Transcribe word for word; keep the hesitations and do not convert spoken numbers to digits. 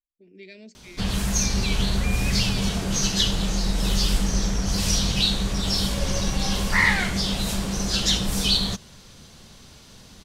Digamos que